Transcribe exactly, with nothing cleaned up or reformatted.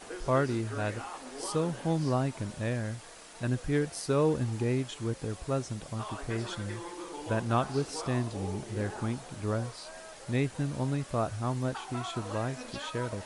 party had so home-like an air, and appeared so engaged with their pleasant occupation, that notwithstanding their quaint dress, Nathan only thought how much he should like to share their